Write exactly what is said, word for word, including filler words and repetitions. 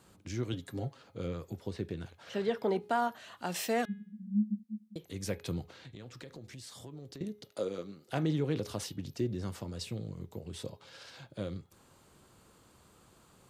juridiquement euh, au procès pénal. Ça veut dire qu'on n'est pas à faire... Exactement. Et en tout cas qu'on puisse remonter, euh, améliorer la traçabilité des informations euh, qu'on ressort. Euh,